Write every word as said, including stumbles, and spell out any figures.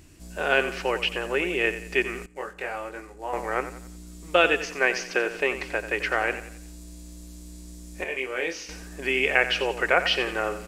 Unfortunately, it didn't work out in the long run, but it's nice to think that they tried. Anyways, the actual production of